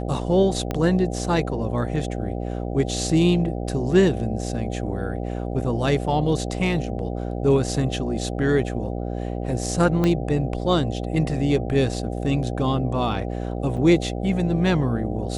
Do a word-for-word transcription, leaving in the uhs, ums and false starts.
a whole splendid cycle of our history which seemed to live in the sanctuary with a life almost tangible, though essentially spiritual, has suddenly been plunged into the abyss of things gone by, of which even the memory will